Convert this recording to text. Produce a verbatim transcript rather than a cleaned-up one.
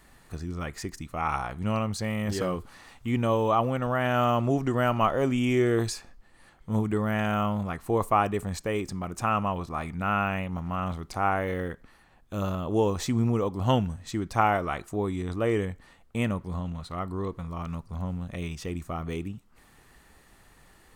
because he was like sixty-five. You know what I'm saying? Yeah. So, you know, I went around, moved around my early years, moved around like four or five different states. And by the time I was like nine, my mom's retired. Uh, well, she we moved to Oklahoma. She retired like four years later in Oklahoma. So I grew up in Lawton, Oklahoma, age eighty-five, eighty.